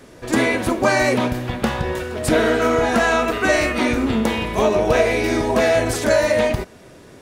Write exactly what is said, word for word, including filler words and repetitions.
Dreams away, turn around and blame you for the way you went astray.